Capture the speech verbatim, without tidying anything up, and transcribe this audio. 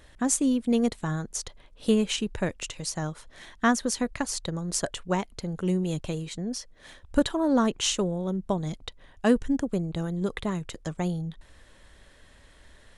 As the evening advanced, here she perched herself, as was her custom on such wet and gloomy occasions, put on a light shawl and bonnet, opened the window and looked out at the rain.